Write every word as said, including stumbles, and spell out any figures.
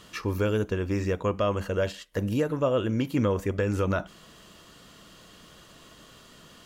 שובר את הטלוויזיה כל פעם מחדש, תגיע כבר למיקי מאוס, יא בן זונה.